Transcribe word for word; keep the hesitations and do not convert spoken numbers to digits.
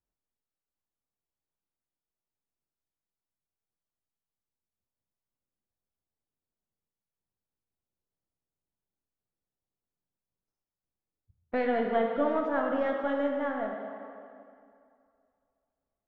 Pero igual, ¿cómo sabría cuál es la verdad?